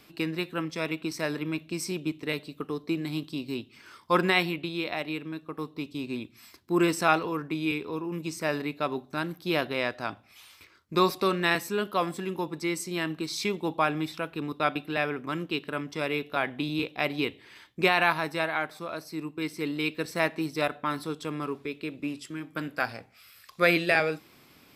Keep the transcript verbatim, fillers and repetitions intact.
केंद्रीय कर्मचारियों की सैलरी में किसी भी तरह की कटौती नहीं की गई और न ही डीए एरियर में कटौती की गई। पूरे साल और डीए और उनकी सैलरी का भुगतान किया गया था। दोस्तों, नेशनल काउंसिलिंग ऑफ जेसीएम के शिव गोपाल मिश्रा के मुताबिक लेवल वन के कर्मचारियों का डीए एरियर ग्यारह हजार आठ सौ अस्सी रुपये से लेकर सैंतीस हजार पाँच सौ चौवन रुपये के बीच में बनता है। वही लेवल